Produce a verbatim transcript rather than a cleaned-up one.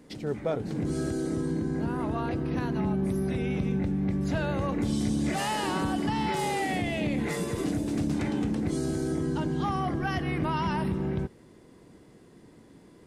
mixture of both. Now I cannot see too clearly, and already my